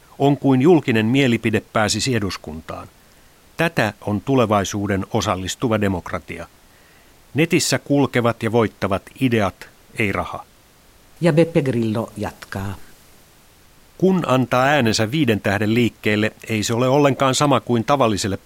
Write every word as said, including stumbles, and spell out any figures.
On kuin julkinen mielipide pääsisi eduskuntaan. Tätä on tulevaisuuden osallistuva demokratia. Netissä kulkevat ja voittavat ideat, ei raha. Ja Beppe Grillo jatkaa. Kun antaa äänensä viiden tähden liikkeelle, ei se ole ollenkaan sama kuin tavalliselle